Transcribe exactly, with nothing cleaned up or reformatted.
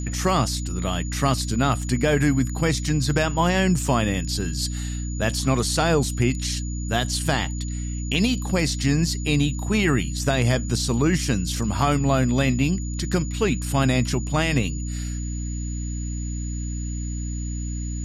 a trust that I trust enough to go to with questions about my own finances. That's not a sales pitch, that's fact. Any questions, any queries, they have the solutions from home loan lending to complete financial planning.